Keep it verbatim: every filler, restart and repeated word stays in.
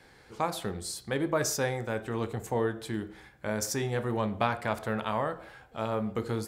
Classrooms, maybe by saying that you're looking forward to uh, seeing everyone back after an hour, um, because